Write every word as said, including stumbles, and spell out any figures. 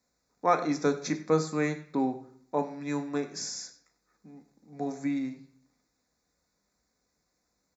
what is the cheapest way to Omnimax Movie